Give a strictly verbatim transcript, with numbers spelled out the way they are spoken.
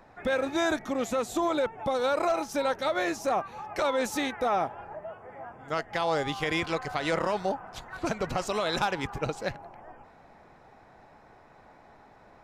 Perder Cruz Azul es para agarrarse la cabeza, cabecita. No acabo de digerir lo que falló Romo cuando pasó lo del árbitro, o sea.